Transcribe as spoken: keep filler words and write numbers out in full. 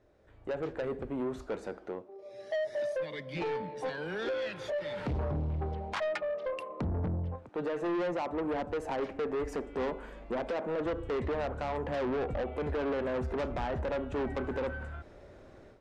या फिर कहीं पे भी यूज कर सकते हो। तो जैसे ही आप लोग यहाँ पे साइट पे देख सकते हो, यहाँ पे अपना जो पेटीएम अकाउंट है वो ओपन कर लेना है। उसके बाद बाएं तरफ जो ऊपर की तरफ